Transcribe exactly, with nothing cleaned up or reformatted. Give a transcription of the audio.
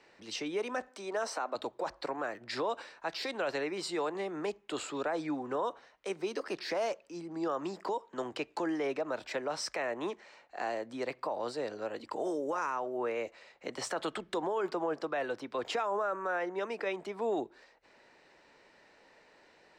Dice: ieri mattina, sabato quattro maggio, accendo la televisione, metto su Rai uno e vedo che c'è il mio amico, nonché collega Marcello Ascani, a eh, dire cose. Allora dico: oh wow, e, ed è stato tutto molto molto bello, tipo: ciao mamma, il mio amico è in tv.